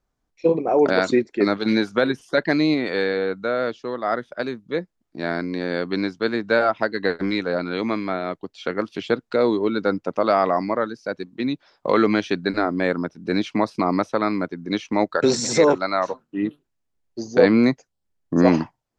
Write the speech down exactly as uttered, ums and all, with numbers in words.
شغل مقاول يعني بسيط انا كده. بالنسبه لي السكني آه، ده شغل عارف الف ب. يعني آه، بالنسبه لي ده حاجه جميله. يعني يوم ما كنت شغال في شركه ويقول لي ده انت طالع على عماره لسه هتبني، اقول له ماشي اديني عماير، ما تدينيش مصنع مثلا، ما تدينيش موقع كبير اللي بالظبط. انا اروح فيه. بالظبط. فاهمني؟ امم. صح.